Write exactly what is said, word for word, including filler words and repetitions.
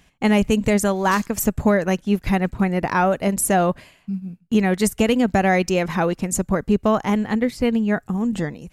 And I think there's a lack of support, like you've kind of pointed out. And so, mm-hmm. you know, just getting a better idea of how we can support people and understanding your own journey